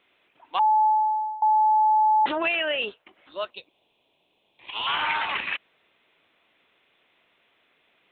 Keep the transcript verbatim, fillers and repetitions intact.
Wheelie. Look at.